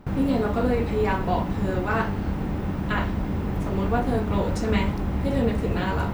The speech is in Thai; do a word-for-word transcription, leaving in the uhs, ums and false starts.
นี่ไงเราก็เลยพยายามบอกเธอว่าอ่ะสมมติว่าเธอโกรธใช่ไหมให้เธอนึกถึงหน้าเรา